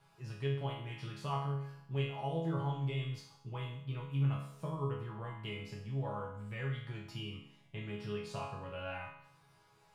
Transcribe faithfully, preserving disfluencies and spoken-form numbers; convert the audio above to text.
is a good point in Major League Soccer. Win all of your home games, win, you know, even a third of your road games, and you are a very good team in Major League Soccer where they're at.